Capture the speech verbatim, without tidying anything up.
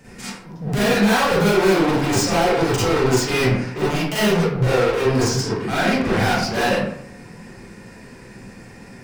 Ben, now a better way would be to start with the total of this game in the Egg Bowl in Mississippi. I think perhaps that